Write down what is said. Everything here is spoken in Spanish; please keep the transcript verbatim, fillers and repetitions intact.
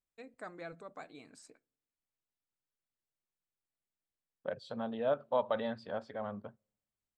cambiar tu apariencia. Personalidad o apariencia, básicamente.